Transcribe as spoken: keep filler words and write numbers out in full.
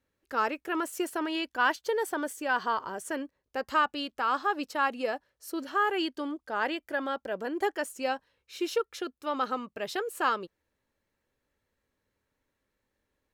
कार्यक्रमस्य समये काश्चन समस्याः आसन्, तथापि ताः विचार्य सुधारयितुं कार्यक्रमप्रबन्धकस्य शिशुक्षुत्वमहं प्रशंसामि।